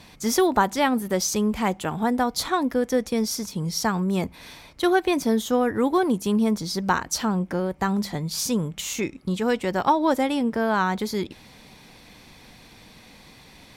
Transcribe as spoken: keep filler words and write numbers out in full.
只是我把这样子的心态转换到唱歌这件事情上面，就会变成说，如果你今天只是把唱歌当成兴趣，你就会觉得哦，我有在练歌啊，就是